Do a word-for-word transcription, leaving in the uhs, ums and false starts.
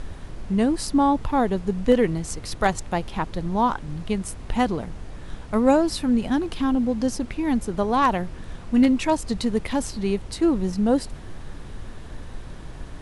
No small part of the bitterness expressed by Captain Lawton against the peddler arose from the unaccountable disappearance of the latter when entrusted to the custody of two of his most